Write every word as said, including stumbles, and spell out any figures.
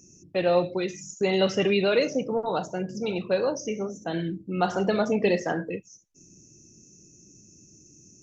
pero pues en los servidores hay como bastantes minijuegos y esos están bastante más interesantes.